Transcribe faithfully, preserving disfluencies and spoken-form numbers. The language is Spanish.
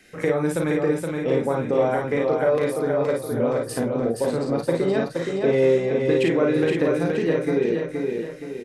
Porque honestamente, honestamente en cuanto a que he tocado esto, digamos, acostumbrado a que sean como cosas más pequeñas, eh, de hecho igual es lo interesante, ya que